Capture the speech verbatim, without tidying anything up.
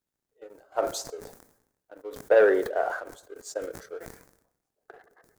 in Hampstead and was buried at Hampstead Cemetery.